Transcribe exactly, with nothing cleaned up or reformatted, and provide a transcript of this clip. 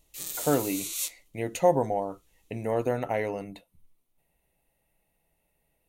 Curlie, near Tobermory in Northern Ireland.